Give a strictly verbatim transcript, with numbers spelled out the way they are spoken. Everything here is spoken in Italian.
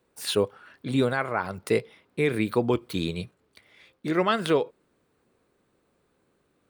L'io narrante Enrico Bottini. Il romanzo